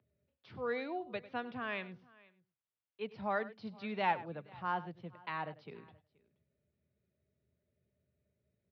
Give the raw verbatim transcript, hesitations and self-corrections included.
true, but sometimes it's hard to do that with a positive attitude.